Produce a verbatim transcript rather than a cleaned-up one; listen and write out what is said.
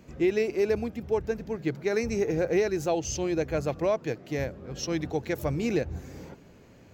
Ele, ele é muito importante por quê? Porque além de realizar o sonho da casa própria, que é o sonho de qualquer família,